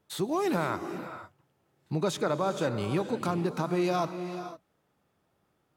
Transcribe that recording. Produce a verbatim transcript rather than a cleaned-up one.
すごいね。昔からばあちゃんによく噛んで食べや